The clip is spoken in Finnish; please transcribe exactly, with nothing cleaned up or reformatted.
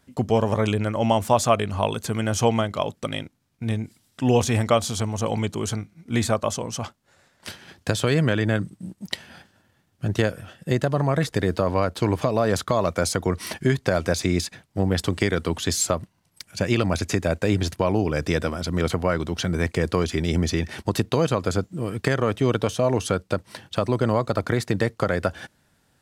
porvarillinen oman fasadin hallitseminen somen kautta, niin, niin luo siihen kanssa semmoisen omituisen lisätasonsa. Tässä on ihmeellinen, mä en tiedä, ei tämä varmaan ristiriitoa, vaan että sulla on vaan laaja skaala tässä, kun yhtäältä siis mun mielestä sun kirjoituksissa sä ilmaiset sitä, että ihmiset vaan luulee tietävänsä, millaisen vaikutuksen ne tekee toisiin ihmisiin. Mutta sitten toisaalta sä kerroit juuri tuossa alussa, että sä oot lukenut Agatha Christien dekkareita.